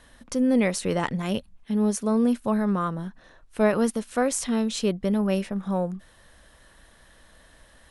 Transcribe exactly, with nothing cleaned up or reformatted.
in the nursery that night and was lonely for her mama, for it was the first time she had been away from home.